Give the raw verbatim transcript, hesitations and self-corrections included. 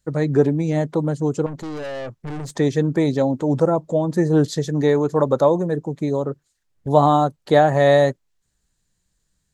तो भाई गर्मी है तो मैं सोच रहा हूँ कि हिल स्टेशन पे ही जाऊँ। तो उधर आप कौन से हिल स्टेशन गए हुए, थोड़ा बताओगे मेरे को कि और वहाँ क्या है।